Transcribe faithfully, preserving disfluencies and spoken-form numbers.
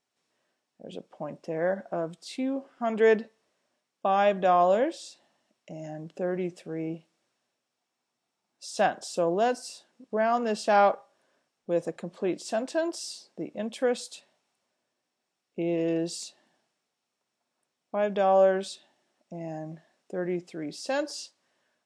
there's a point there, of two hundred five dollars and thirty-three cents. So let's round this out with a complete sentence. The interest is five dollars and thirty-three cents.